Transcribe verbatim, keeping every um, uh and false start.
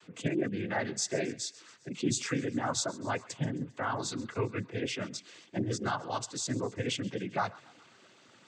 King of the United States. Like he's treated now something like ten thousand COVID patients and has not lost a single patient that he got